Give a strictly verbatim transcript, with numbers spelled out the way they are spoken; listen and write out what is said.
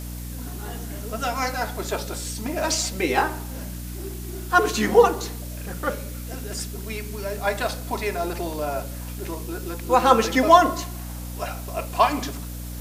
Well, that, that was just a smear. A smear? How much do you want? we, we, I just put in a little, uh, little, little... Well, how much do you want? Well, a pint of